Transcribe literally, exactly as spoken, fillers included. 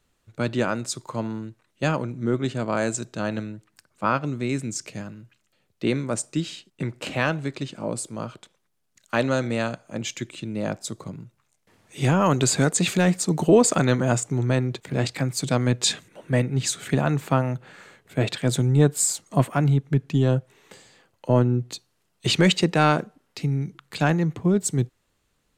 bei dir anzukommen, ja, und möglicherweise deinem wahren Wesenskern, dem, was dich im Kern wirklich ausmacht, einmal mehr ein Stückchen näher zu kommen. Ja, und es hört sich vielleicht so groß an im ersten Moment. Vielleicht kannst du damit im Moment nicht so viel anfangen. Vielleicht resoniert es auf Anhieb mit dir. Und ich möchte da den kleinen Impuls mit